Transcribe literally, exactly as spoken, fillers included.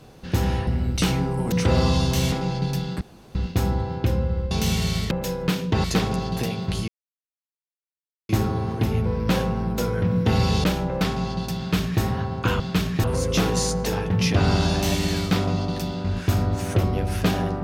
And you were drunk. Don't think you, you remember me. I was just a child from your family.